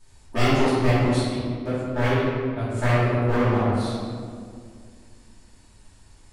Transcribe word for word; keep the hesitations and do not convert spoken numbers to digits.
Ranchers practice eating enough oil and fighting poor lungs.